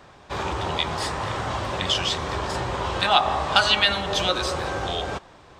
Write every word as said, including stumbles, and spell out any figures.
と思います。練習してみてください。では初めのうちはですね、こう